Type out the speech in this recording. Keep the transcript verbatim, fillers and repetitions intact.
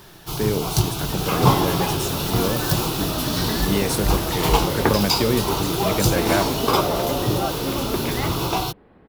pero sí está comprometida en ese sentido y eso es lo que, lo que prometió y entonces lo tiene que entregar.